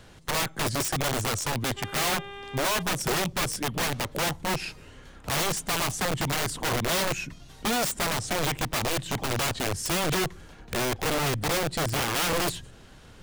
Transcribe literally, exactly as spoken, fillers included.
placas de sinalização vertical, novas rampas e guarda-corpos, a instalação de mais corrimãos, instalação de equipamentos de combate a incêndio, eh, como hidrantes e alarmes,